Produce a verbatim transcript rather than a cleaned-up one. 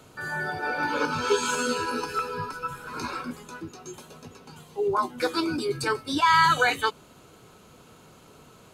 Welcome in Utopia, where